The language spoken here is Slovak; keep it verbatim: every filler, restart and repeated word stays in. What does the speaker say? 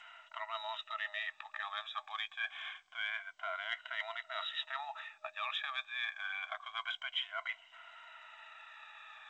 Problémom, s ktorými, pokiaľ viem, sa boríte, to je tá reakcia imunitného systému. A ďalšia vec je, ako zabezpečiť, aby